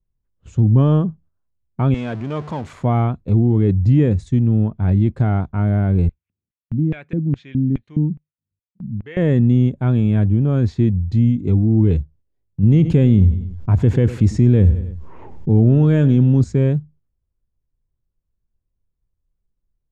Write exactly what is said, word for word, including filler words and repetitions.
ṣùgbọ́n arìnrìn-àjò náà kàn fa ẹ̀wù rẹ̀ díẹ̀ sínú àyíká ara rẹ̀. Bí atẹ́gùn ṣe le tó, bẹ́ẹ̀ ni arìnrìn-àjò náà ṣe di ẹ̀wù rẹ̀. Níkẹyìn, afẹ́fẹ́ fi sílẹ̀. Òun rẹ́rìn-ín músẹ́.